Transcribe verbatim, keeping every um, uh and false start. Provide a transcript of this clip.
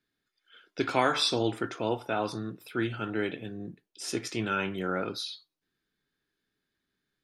The car sold for twelve thousand three hundred and sixty-nine euros.